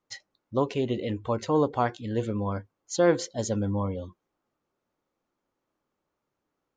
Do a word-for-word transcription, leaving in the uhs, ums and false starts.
located in Portola Park in Livermore, serves as a memorial.